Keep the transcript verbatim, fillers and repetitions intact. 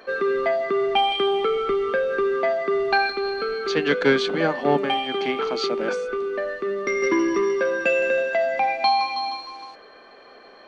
新宿渋谷方面行き発車です。